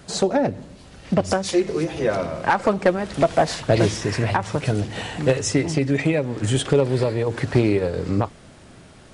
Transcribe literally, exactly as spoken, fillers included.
سؤال بطاش سيد يحيى عفوا كمال بطاش عفوا سيد يحيى jusque là vous avez occupé